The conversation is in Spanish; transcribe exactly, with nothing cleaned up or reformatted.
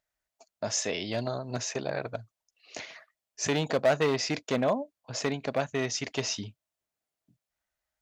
No sé, yo no, no sé la verdad. ¿Ser incapaz de decir que no o ser incapaz de decir que sí?